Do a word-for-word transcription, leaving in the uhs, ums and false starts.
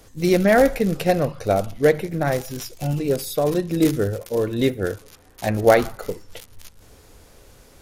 The American Kennel Club recognizes only a solid liver or liver and white coat.